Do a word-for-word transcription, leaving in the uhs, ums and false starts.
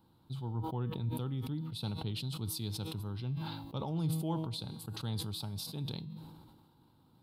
were reported in thirty-three percent of patients with C S F diversion, but only four percent for transverse sinus stenting.